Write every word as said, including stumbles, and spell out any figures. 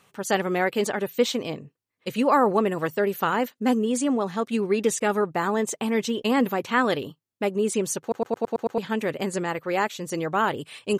percent of Americans are deficient in. If you are a woman over thirty-five, magnesium will help you rediscover balance, energy, and vitality. Magnesium supports three hundred enzymatic reactions in your body, including